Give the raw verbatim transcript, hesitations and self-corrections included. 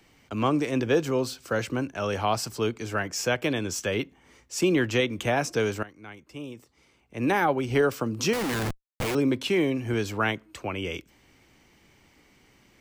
Among the individuals, freshman Ellie Hassefluke is ranked second in the state, senior Jaden Casto is ranked nineteenth, and now we hear from junior Haley McCune, who is ranked twenty-eighth.